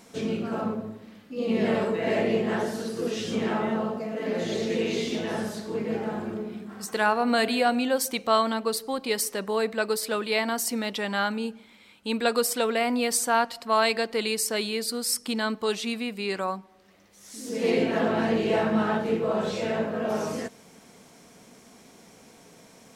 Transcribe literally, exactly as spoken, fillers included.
i neoperi nas v skušnjavo, temveč reši nas hudega. Zdrava Marija, milosti polna, Gospod je s teboj, blagoslovljena si med ženami in blagoslovljen je sad tvojega telesa, Jezus, ki nam poživi vero. Sveta Marija, Mati Božja, prosi